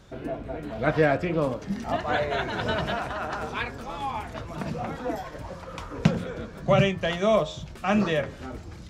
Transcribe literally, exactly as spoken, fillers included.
Gracias, chicos. cuarenta y dos, Ander.